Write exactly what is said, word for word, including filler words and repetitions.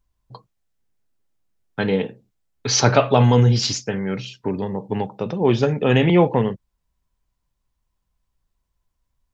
Hani sakatlanmanı hiç istemiyoruz burada bu noktada. O yüzden önemi yok onun.